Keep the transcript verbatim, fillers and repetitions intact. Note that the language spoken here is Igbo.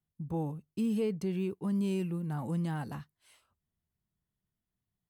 bụ ihe dịrị onye elu na onye ala.